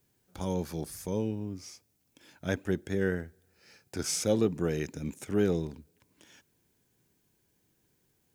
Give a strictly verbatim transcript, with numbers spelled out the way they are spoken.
powerful foes, I prepare to celebrate and thrill